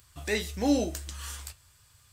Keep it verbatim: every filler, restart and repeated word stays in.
Bitch, move.